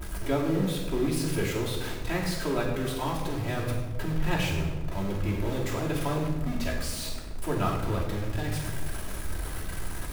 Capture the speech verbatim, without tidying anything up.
Governors, police officials, tax collectors often have compassion on the people and try to find pretexts for not collecting the tax.